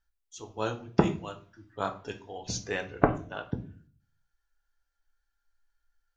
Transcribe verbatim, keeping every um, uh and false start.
So why would they want to drop the gold standard of that?